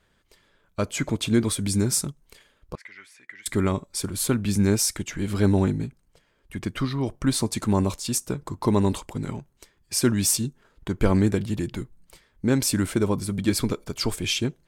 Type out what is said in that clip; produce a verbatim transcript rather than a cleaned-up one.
As-tu continué dans ce business ? Parce que je sais que jusque-là, c'est le seul business que tu aies vraiment aimé. Tu t'es toujours plus senti comme un artiste que comme un entrepreneur. Et celui-ci te permet d'allier les deux. Même si le fait d'avoir des obligations t'a toujours fait chier,